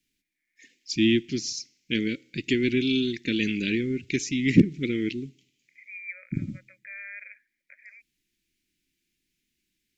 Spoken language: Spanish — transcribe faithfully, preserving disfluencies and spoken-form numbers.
Sí, pues eh, hay que ver el calendario, a ver qué sigue para verlo. Sí, va- nos va a tocar